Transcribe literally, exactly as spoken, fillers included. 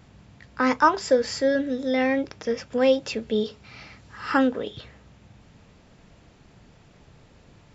I also soon learned the way to be hungry.